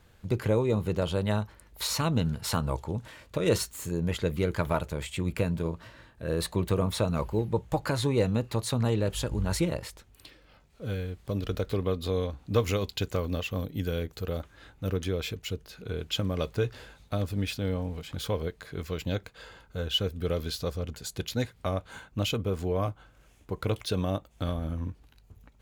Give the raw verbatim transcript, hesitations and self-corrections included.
gdy kreują wydarzenia w samym Sanoku. To jest, myślę, wielka wartość weekendu z kulturą w Sanoku, bo pokazujemy to, co najlepsze u nas jest. Pan redaktor bardzo dobrze odczytał naszą ideę, która narodziła się przed trzema laty, a wymyślił ją właśnie Sławek Woźniak, szef Biura Wystaw Artystycznych, a nasze B W A po kropce ma um,